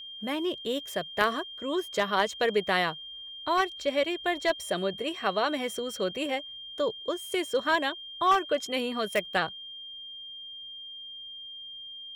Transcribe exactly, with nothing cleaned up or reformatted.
मैंने एक सप्ताह क्रूज़ जहाज पर बिताया और चेहरे पर जब समुद्री हवा महसूस होती है तो उससे सुहाना और कुछ नहीं हो सकता।